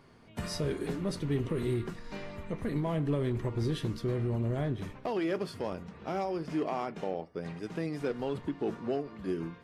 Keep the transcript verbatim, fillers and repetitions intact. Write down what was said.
So it must have been pretty a pretty mind-blowing proposition to everyone around you. Oh yeah, it was fun. I always do oddball things, the things that most people won't do.